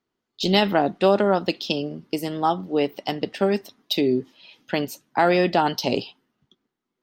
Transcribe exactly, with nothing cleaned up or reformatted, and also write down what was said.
Ginevra, daughter of the king, is in love with and betrothed to Prince Ariodante.